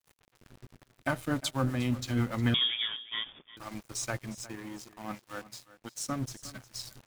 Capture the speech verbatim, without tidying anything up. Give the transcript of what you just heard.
efforts were made to amend from the second series onwards with some success.